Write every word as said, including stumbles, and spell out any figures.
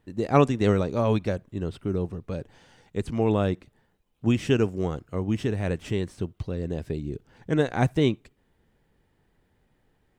they, I don't think they were like, oh, we got, you know, screwed over. But it's more like we should have won or we should have had a chance to play an F A U. And I, I think